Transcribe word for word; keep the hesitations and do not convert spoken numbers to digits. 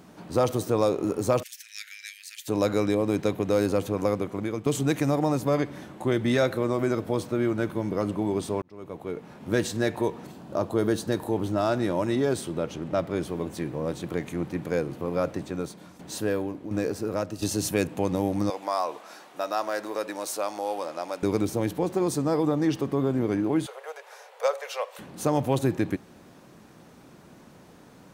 Zašto ste lagali ovo, zašto ste lagali ono i tako dalje, zašto ste lagali reklamirali. To su neke normalne stvari koje bi ja kao novinar postavio u nekom razgovoru sa ovom čovjeku, ako je već neko, ako je već neko obznanio. Oni jesu, znači, napravi svoju vakcinu, ona će prekinuti prednost, vratit će nas sve, vratit će se svet ponovo u normalu. Na nama je da uradimo samo ovo, na nama je da uradimo samo. Ispostavilo se naravno da ništa od toga nije uradio. Ovi su ljudi praktično samo postavite pitanje.